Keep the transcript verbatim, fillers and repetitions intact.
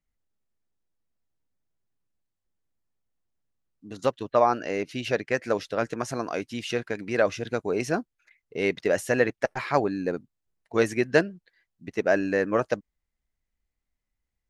بالظبط. وطبعا آه، في شركات لو اشتغلت مثلا اي تي في شركه كبيره او شركه كويسه، آه، بتبقى السالري بتاعها وال كويس جدا، بتبقى المرتب